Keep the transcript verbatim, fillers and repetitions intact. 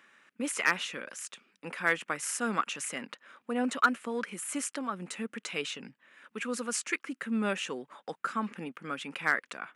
Mister Ashurst, encouraged by so much assent, went on to unfold his system of interpretation, which was of a strictly commercial or company-promoting character.